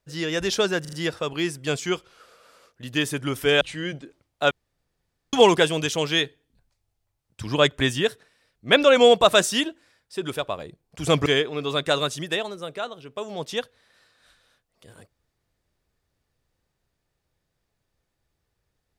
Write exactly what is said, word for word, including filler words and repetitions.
dire. Il y a des choses à dire, Fabrice, bien sûr. L'idée, c'est de le faire. Avec souvent l'occasion d'échanger, toujours avec plaisir. Même dans les moments pas faciles, c'est de le faire pareil. Tout simplement, on est dans un cadre intimide. D'ailleurs, on est dans un cadre, je vais pas vous mentir.